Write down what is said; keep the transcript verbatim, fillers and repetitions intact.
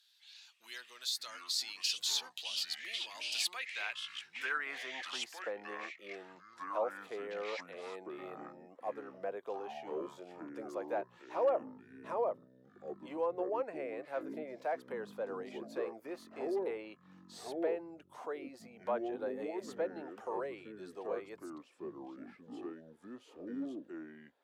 we are going to start seeing some surpluses. Meanwhile, despite that, there is increased spending in healthcare and in other medical issues and things like that. However, however, you on the one hand have the Canadian Taxpayers Federation saying this is a spend crazy budget, a, a spending parade is the way it's... Federation saying this is a